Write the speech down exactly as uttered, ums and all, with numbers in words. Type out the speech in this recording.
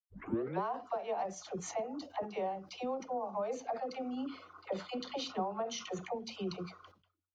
Danach war er als Dozent an der Theodor-Heuss-Akademie der Friedrich-Naumann-Stiftung tätig.